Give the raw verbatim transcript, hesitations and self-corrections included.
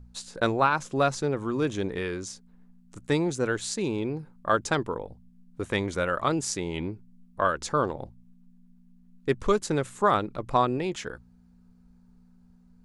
and last lesson of religion is, the things that are seen are temporal, the things that are unseen are eternal. It puts an affront upon nature.